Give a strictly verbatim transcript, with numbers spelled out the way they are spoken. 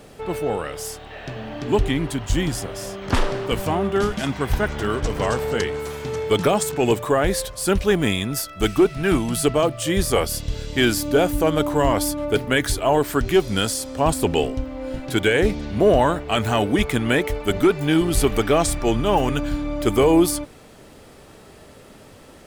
before us, looking to Jesus, the founder and perfecter of our faith. The gospel of Christ simply means the good news about Jesus, his death on the cross that makes our forgiveness possible. Today, more on how we can make the good news of the gospel known to those